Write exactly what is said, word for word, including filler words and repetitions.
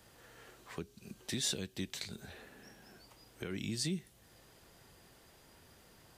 For this I did very easy.